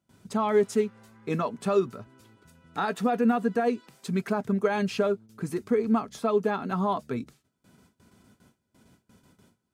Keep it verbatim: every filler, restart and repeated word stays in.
entirety in October. I had to add another date to me Clapham Grand show because it pretty much sold out in a heartbeat.